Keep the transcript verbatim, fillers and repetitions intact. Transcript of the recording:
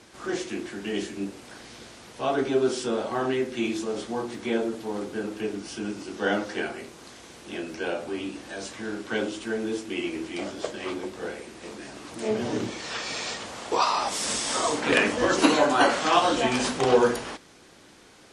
Christian tradition. Father, give us uh, harmony and peace. Let us work together for the benefit of the citizens of Brown County. And uh, we ask your presence during this meeting. In Jesus' name we pray. Amen. Amen. Wow. Okay, first of all, my apologies for